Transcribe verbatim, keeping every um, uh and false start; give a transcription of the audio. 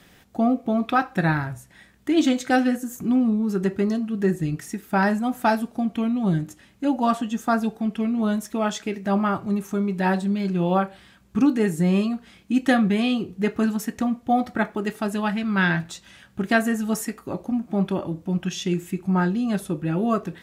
com o ponto atrás. Tem gente que às vezes não usa, dependendo do desenho que se faz, não faz o contorno antes. Eu gosto de fazer o contorno antes, que eu acho que ele dá uma uniformidade melhor para o desenho. E também, depois você ter um ponto para poder fazer o arremate. Porque às vezes você, como o ponto, o ponto cheio fica uma linha sobre a outra,